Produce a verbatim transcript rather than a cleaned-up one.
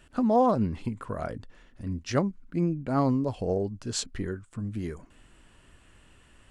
"Come on!" he cried, and jumping down the hole disappeared from view.